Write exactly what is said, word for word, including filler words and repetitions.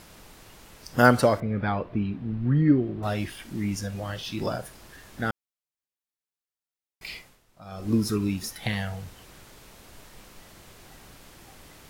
I'm talking about the real life reason why she left. Not uh, loser leaves town.